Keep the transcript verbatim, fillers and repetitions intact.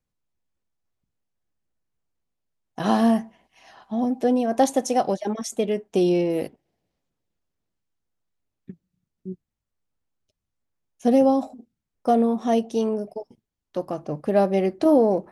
ああ、ほんとに私たちがお邪魔してるっていう。うん。それは他のハイキングコとかと比べると